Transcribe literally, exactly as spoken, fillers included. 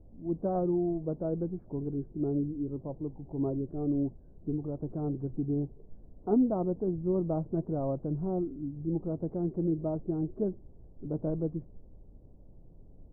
وتار و بەتایبەتش کۆنگرە ڕپابلک و کۆماریەکان و دیموکراتەکان گرتی بێ ئەم بابەتە زۆر باس نەکراوە تەنها دیموکراتەکان کەمێک باسییان کرد بەتایبەتش